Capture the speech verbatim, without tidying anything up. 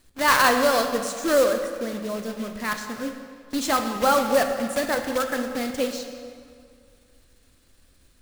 That I will, if it's true, exclaimed the old gentleman passionately. He shall be well whipped and sent out to work on the plantation.